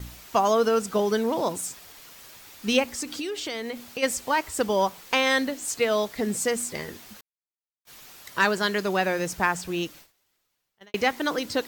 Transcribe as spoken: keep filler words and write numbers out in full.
follow those golden rules. The execution is flexible and still consistent. I was under the weather this past week, and I definitely took